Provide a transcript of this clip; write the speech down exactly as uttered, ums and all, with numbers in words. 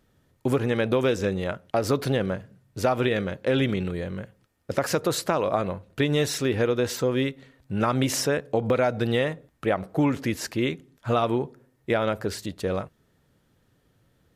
uvrhneme do väzenia a zotneme, zavrieme, eliminujeme. A tak sa to stalo, áno. Priniesli Herodesovi na mise obradne, priam kulticky, hlavu Jána Krstiteľa.